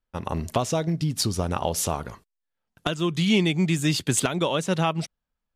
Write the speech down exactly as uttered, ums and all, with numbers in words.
an. Was sagen die zu seiner Aussage? Also diejenigen, die sich bislang geäußert haben,